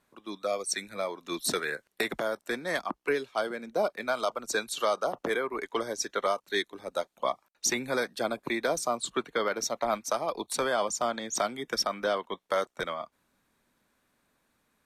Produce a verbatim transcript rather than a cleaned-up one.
උර්දු උදාව සිංහල උර්දු උත්සවය. ඒක පැවැත්වෙන්නේ අප්‍රේල් හය වෙනිදා එනම් ලබන සෙනසුරාදා පෙරවරු එකොළහ සිට රාත්‍රී එකොළහ දක්වා. සිංහල ජන ක්‍රීඩා සංස්කෘතික වැඩසටහන් සහ උත්සවයේ අවසානයේ සංගීත සන්ධ්‍යාවකුත් පැවැත්වෙනවා.